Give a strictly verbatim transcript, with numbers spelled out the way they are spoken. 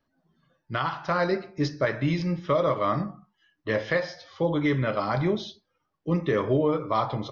Nachteilig ist bei diesen Förderern der fest vorgegebene Radius und der hohe Wartungsaufwand.